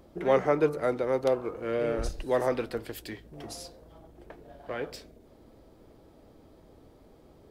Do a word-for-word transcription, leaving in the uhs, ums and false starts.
one hundred and another uh, yes. one hundred fifty. Yes. Right?